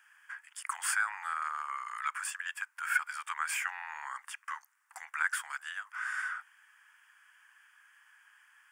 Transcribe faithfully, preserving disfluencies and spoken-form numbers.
et qui concerne euh, la possibilité de faire des automations un petit peu complexes, on va dire.